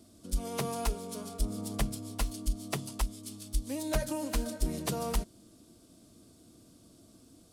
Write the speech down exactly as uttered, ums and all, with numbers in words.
Me like